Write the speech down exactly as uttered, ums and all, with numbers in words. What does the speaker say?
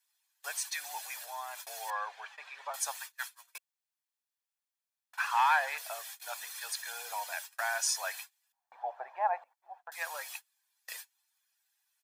let's do what we want, or we're thinking about something differently. High of nothing feels good, all that press, like people. But again, I think people forget, like,